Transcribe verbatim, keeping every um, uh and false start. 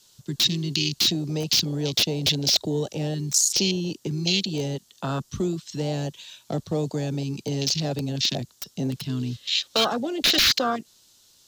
opportunity to make some real change in the school and see immediate uh, proof that our programming is having an effect in the county. Well, I wanted to start